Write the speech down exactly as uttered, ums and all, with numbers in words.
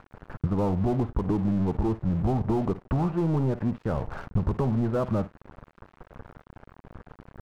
Звал Богу с подобными вопросами. Бог долго тоже ему не отвечал, но потом внезапно